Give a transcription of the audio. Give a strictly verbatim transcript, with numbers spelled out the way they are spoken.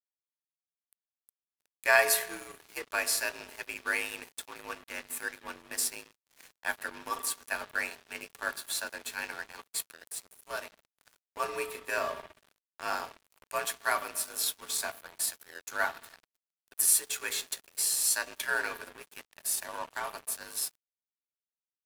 Guys who hit by sudden heavy rain, twenty-one dead, thirty-one missing. After months without rain, many parts of southern China are now experiencing flooding. One week ago, uh, a bunch of provinces were suffering severe drought. But the situation took a sudden turn over the weekend as several provinces